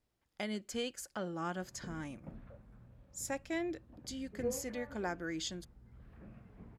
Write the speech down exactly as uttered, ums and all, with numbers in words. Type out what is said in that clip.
and it takes a lot of time. Second, do you consider collaborations?